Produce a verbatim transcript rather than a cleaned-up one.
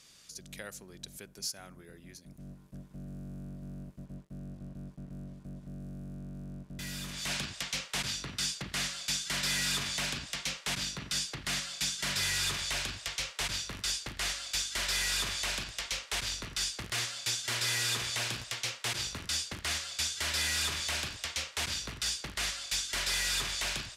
adjusted carefully to fit the sound we are using.